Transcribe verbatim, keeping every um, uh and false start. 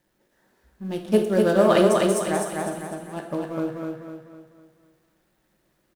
When my kids were little, I used to stress myself over